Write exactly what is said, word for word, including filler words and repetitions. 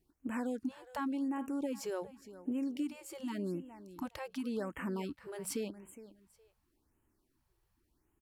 भारतनि तामिलनाडु रायजोआव नीलगिरि जिल्लानि कटागिरियाव थानाय मोनसे